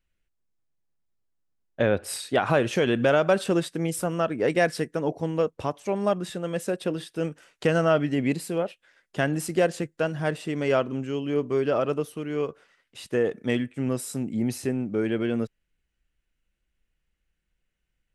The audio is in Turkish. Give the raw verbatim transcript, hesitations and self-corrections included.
Evet. Ya hayır, şöyle beraber çalıştığım insanlar ya gerçekten o konuda, patronlar dışında mesela çalıştığım Kenan abi diye birisi var. Kendisi gerçekten her şeyime yardımcı oluyor. Böyle arada soruyor. İşte Mevlüt'cüm nasılsın? İyi misin? Böyle böyle nasıl?